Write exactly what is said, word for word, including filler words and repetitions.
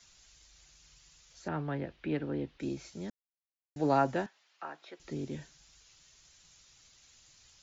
Самая первая песня Влада А четыре.